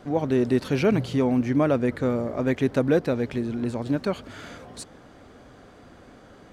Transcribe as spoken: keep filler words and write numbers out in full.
Voir des, des très jeunes qui ont du mal avec, euh, avec les tablettes et avec les, les ordinateurs.